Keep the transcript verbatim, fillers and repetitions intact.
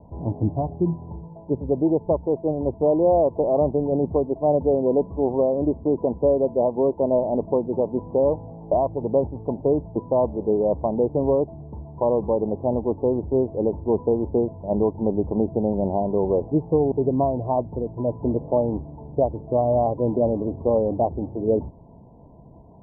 and compacted. This is the biggest substation in Australia. I don't think any project manager in the electrical uh, industry can say that they have worked on a, on a project of this scale. After the base is complete, we start with the uh, foundation work, followed by the mechanical services, electrical services, and ultimately commissioning and handover. This will be the main hub for the connection between South Australia, then down into Victoria and back into the east.